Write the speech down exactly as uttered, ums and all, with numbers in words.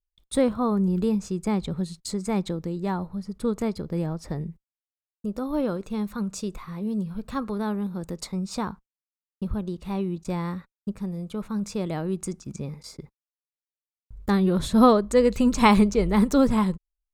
最后你练习再久，或是吃再久的药，或是做再久的疗程，你都会有一天放弃它，因为你会看不到任何的成效，你会离开瑜伽，你可能就放弃了疗愈自己这件事。当然有时候这个听起来很简单，做起来很